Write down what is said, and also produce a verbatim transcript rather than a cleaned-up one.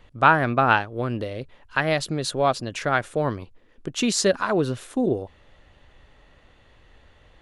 By and by, one day, I asked Miss Watson to try for me, but she said I was a fool.